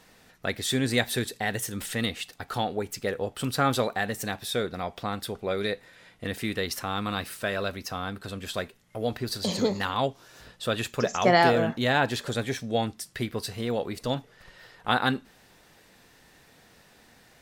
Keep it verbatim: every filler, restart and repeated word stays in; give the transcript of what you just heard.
Like, as soon as the episode's edited and finished, I can't wait to get it up. Sometimes I'll edit an episode and I'll plan to upload it in a few days' time, and I fail every time because I'm just like, I want people to listen to it now. So I just put just it out, out there. And, yeah, just because I just want people to hear what we've done. And, and